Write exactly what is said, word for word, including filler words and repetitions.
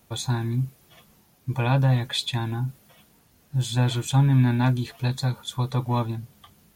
włosami, blada jak ściana, z zarzuconym na nagich plecach złotogłowiem.